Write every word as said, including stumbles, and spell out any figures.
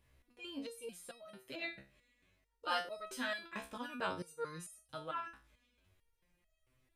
The thing just seems so unfair. But over time, I thought about this verse a lot.